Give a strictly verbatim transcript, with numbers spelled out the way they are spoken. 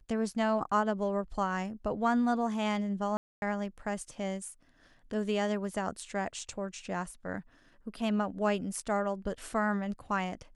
There was no audible reply, but one little hand involuntarily pressed his, though the other was outstretched towards Jasper, who came up white and startled, but firm and quiet.